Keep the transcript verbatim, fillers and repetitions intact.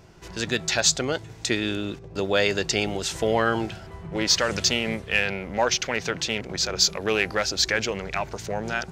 It's a good testament to the way the team was formed. We started the team in March twenty thirteen. We set a really aggressive schedule and then we outperformed that.